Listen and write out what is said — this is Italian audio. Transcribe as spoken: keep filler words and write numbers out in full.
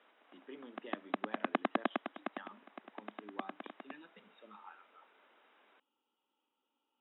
il primo impiego in guerra dell'esercito cristiano contro i Wahhabiti nella penisola araba.